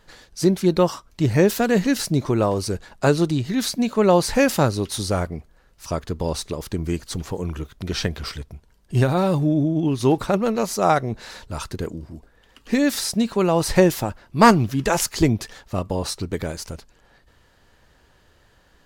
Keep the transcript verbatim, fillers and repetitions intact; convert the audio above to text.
sind wir doch die Helfer der Hilfsnikolause, also die Hilfsnikolaus-Helfer sozusagen?« fragte Borstel auf dem Weg zum verunglückten Geschenkeschlitten. »Ja, Huhu, so kann man das sagen«, lachte der Uhu. »Hilfsnikolaus-Helfer, Mann, wie das klingt«, war Borstel begeistert.